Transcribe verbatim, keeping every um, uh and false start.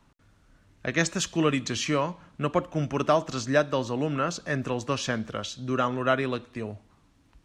Aquesta escolarització no pot comportar el trasllat dels alumnes entre els dos centres durant l'horari lectiu.